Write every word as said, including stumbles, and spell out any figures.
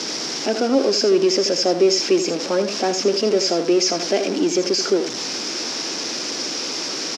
Alcohol also reduces a sorbete's freezing point, thus making the sorbet softer and easier to scoop.